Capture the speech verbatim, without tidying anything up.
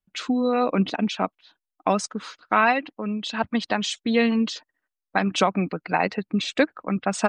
Natur und Landschaft ausgestrahlt und hat mich dann spielend beim Joggen begleitet 'n Stück und das